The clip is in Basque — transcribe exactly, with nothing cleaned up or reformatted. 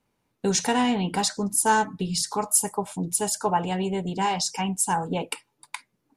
Euskararen ikaskuntza bizkortzeko funtsezko baliabide dira eskaintza horiek.